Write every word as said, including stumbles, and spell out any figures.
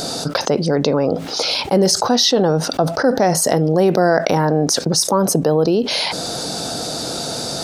work that you're doing. And this question of, of purpose and labor and responsibility